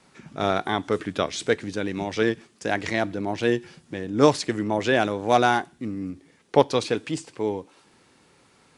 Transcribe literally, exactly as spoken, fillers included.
euh, un peu plus tard. J'espère que vous allez manger, c'est agréable de manger, mais lorsque vous mangez, alors voilà une potentielle piste pour